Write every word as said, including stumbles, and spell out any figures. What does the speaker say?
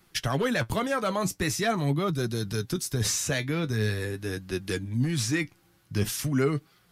Je t'envoie la première demande spéciale, mon gars, de, de, de toute cette saga de, de, de, de musique de fou là.